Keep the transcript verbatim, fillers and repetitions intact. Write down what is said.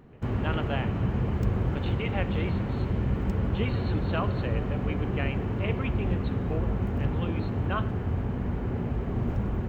None of that. But she did have Jesus. Jesus himself said that we would gain everything that's important and lose nothing.